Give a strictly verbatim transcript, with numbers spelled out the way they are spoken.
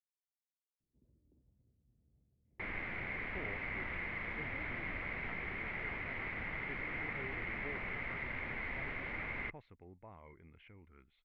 Possible bow in the shoulders.